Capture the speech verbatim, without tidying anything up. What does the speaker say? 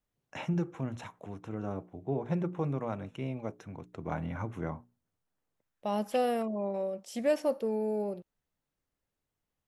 핸드폰을 자꾸 들여다보고 핸드폰으로 하는 게임 같은 것도 많이 하고요. 맞아요. 집에서도